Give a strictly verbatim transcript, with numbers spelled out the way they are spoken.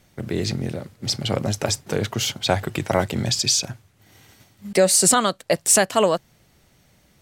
biisi, missä mä soitan sitä sitten joskus sähkökitaraakin messissä. Jos sä sanot, että sä et halua